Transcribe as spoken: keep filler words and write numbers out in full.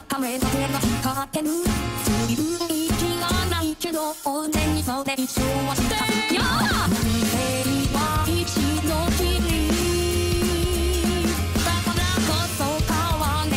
カメラでかかってる自分に気がないけど俺にそれ以上はしたよ平和一のきりだからこそ変われ